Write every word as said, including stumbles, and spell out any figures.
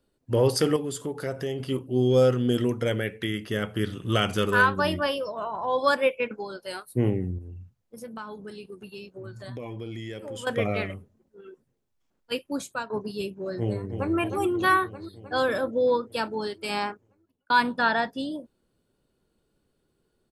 बहुत से लोग उसको कहते हैं कि ओवर मेलो ड्रामेटिक या फिर लार्जर हाँ, देन वही लाइफ। वही ओवर रेटेड बोलते हैं उसको। हम्म। जैसे बाहुबली को भी यही बोलते हैं, बाहुबली या ओवर पुष्पा। रेटेड। वही पुष्पा को भी यही बोलते हैं, बट मेरे को इनका हम्म। अ, वो क्या बोलते हैं, कांतारा थी,